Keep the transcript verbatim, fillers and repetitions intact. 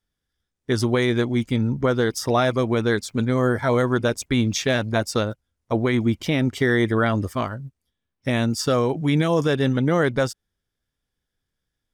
is a way that we can, whether it's saliva, whether it's manure, however that's being shed, that's a, a way we can carry it around the farm. And so we know that in manure, it does